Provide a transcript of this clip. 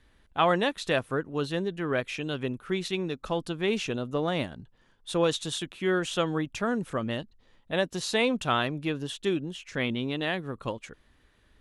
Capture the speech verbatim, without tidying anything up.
Our next effort was in the direction of increasing the cultivation of the land, so as to secure some return from it, and at the same time give the students training in agriculture.